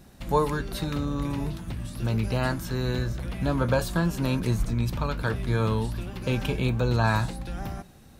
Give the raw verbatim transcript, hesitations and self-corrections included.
forward to, many dances. Now my best friend's name is Denise Policarpio, aka Bala.